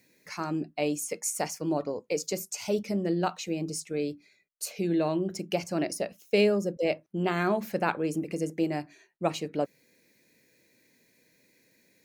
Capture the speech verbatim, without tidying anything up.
become a successful model. It's just taken the luxury industry too long to get on it. So it feels a bit now for that reason, because there's been a rush of blood.